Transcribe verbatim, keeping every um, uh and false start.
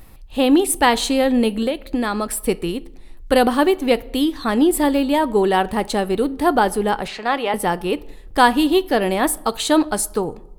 हेमीस्पॅशियल neglect नामक स्थितीत, प्रभावित व्यक्ती हानी झालेल्या गोलार्धाच्या विरुद्ध बाजूला असणाऱ्या जागेत काहीही करण्यास अक्षम असतो.